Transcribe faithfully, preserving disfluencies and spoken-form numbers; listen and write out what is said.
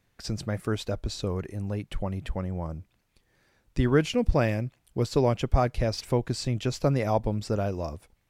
since my first episode in late twenty twenty-one. The original plan was to launch a podcast focusing just on the albums that I love.